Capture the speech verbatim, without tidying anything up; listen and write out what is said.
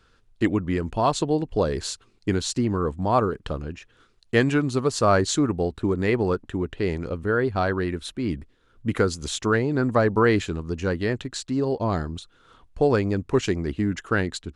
It would be impossible to place, in a steamer of moderate tonnage, engines of a size suitable to enable it to attain a very high rate of speed, because the strain and vibration of the gigantic steel arms, pulling and pushing the huge cranks to